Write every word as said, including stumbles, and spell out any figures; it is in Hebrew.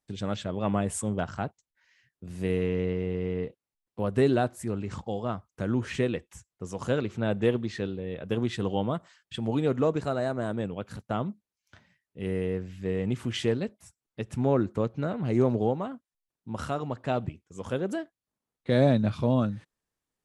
של שנה שעברה, מאי עשרים ואחת, ואוהדי לאציו לכאורה תלו שלט, אתה זוכר? לפני הדרבי של, הדרבי של רומא, שמוריני עוד לא בכלל היה מאמן, הוא רק חתם, וניפו שלט, אתמול טוטנהאם, היום רומא, מחר מכבי. אתה זוכר את זה? כן, נכון.